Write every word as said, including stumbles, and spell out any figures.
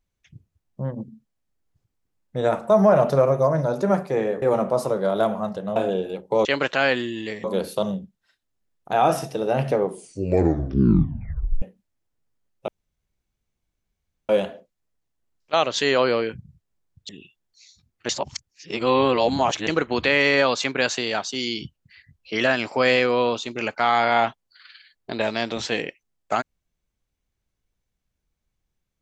Mm. Mira, están buenos, te los recomiendo. El tema es que, eh, bueno, pasa lo que hablamos antes, ¿no? De, de juegos Siempre está el... eh, que son. A veces te lo tenés que. Fumar un Está bien. Claro, sí, obvio, obvio. Sí, esto. Digo, lo más, siempre puteo, siempre hace así, gila en el juego, siempre la caga, ¿entendés? Entonces,